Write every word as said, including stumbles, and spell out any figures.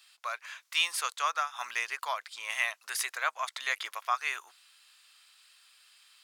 پر تین سو چودہ حملے ریکارڈ کیے ہیں۔ دوسری طرف آسٹریلیا کی وفاقی